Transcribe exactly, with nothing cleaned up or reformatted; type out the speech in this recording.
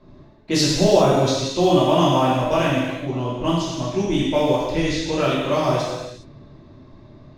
Keset hooaega ostis toona vanamaailma paremikku kuulunud Prantsusmaa klubi Pauart Heest korraliku raha eest